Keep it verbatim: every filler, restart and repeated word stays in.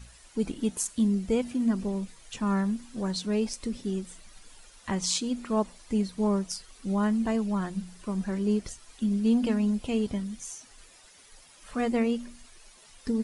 with its indefinable charm, was raised to his, as she dropped these words one by one from her lips in lingering cadence. Frederick, to